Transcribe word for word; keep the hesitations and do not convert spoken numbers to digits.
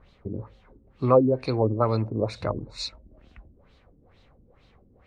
L'olla que guardava entre les cames.